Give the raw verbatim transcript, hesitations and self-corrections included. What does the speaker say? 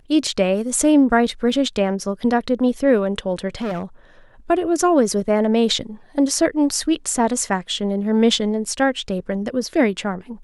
Each day, the same bright British damsel conducted me through and told her tale, but it was always with animation, and a certain sweet satisfaction in her mission and starched apron that was very charming.